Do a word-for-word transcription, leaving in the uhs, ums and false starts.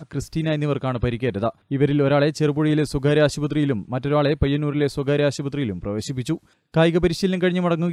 Christina എന്നിവർക്കാണ് പരിക്കേറ്റത്. ഇവരിൽ ഒരാളെ ചെറുപുഴയിലെ സ്വകാര്യ ആശുപത്രിയിലും മറ്റൊരാളെ പയ്യന്നൂരിലെ സ്വകാര്യ ആശുപത്രിയിലും പ്രവേശിപ്പിച്ചു. കായിക പരിശീലനം കഴിഞ്ഞ് മടങ്ങുക